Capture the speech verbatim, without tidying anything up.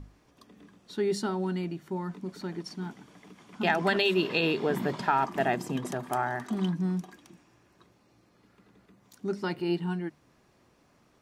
So you saw one eighty-four. Looks like it's not. Yeah, one eighty-eight was the top that I've seen so far. Mm-hmm. Looks like eight hundred.